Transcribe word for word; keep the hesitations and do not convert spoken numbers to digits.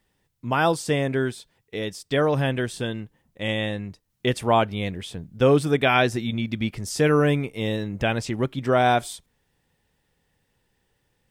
Miles Sanders, it's Darrell Henderson, and it's Rodney Anderson. Those are the guys that you need to be considering in dynasty rookie drafts.